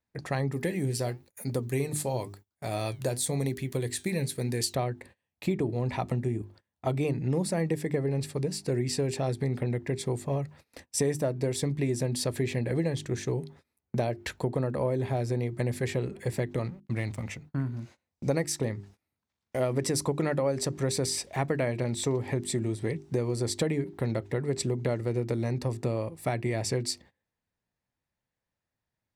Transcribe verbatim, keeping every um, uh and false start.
trying to tell you is that the brain fog uh, that so many people experience when they start keto won't happen to you. Again, no scientific evidence for this. The research has been conducted so far says that there simply isn't sufficient evidence to show that coconut oil has any beneficial effect on brain function. Mm-hmm. The next claim, uh, which is coconut oil suppresses appetite and so helps you lose weight. There was a study conducted which looked at whether the length of the fatty acids